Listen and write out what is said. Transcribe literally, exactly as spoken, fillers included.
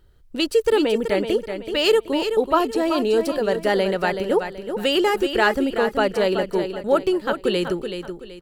విచిత్రమేమిటంటే, పేరుకు ఉపాధ్యాయ నియోజకవర్గాలైన వాటిలో వేలాది ప్రాథమికోపాధ్యాయులకు ఓటింగ్ హక్కు లేదు.